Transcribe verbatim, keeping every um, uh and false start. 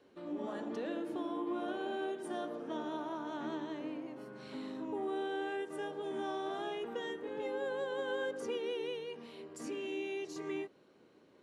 Wonderful words of life, words of life and beauty, teach me.